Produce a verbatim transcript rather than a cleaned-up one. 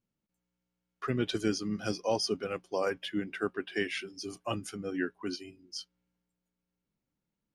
Primitivism has also been applied to interpretations of unfamiliar cuisines.